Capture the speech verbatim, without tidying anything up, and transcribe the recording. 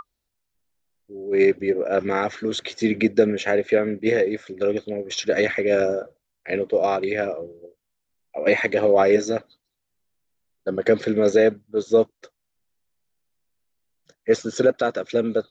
وبيبقى معاه فلوس كتير جدا مش عارف يعمل بيها ايه، في لدرجة ان هو بيشتري اي حاجة عينه تقع عليها، او او اي حاجة هو عايزها. لما كان في المزاد بالظبط. هي السلسلة بتاعت افلام